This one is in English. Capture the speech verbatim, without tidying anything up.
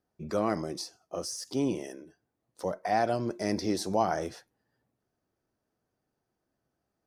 garments of skin for Adam and his wife